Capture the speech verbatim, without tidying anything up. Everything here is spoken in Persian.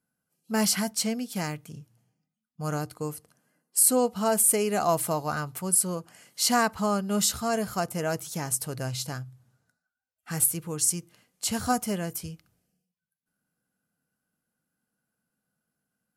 مشهد چه می کردی؟ مراد گفت صبحها سیر آفاق و انفس و شبها نشخوار خاطراتی که از تو داشتم. هستی پرسید چه خاطراتی؟